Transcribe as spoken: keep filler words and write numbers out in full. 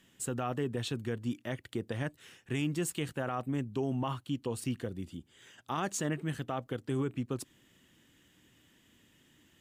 सदादे दहशतगर्दी एक्ट के तहत रेंजर्स के इख्तियारात में दो माह की तौसीक कर दी थी। आज सेनेट में खिताब करते हुए पीपल्स